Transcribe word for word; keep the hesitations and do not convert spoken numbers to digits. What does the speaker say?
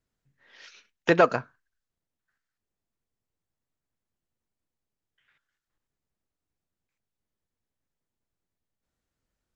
Te toca.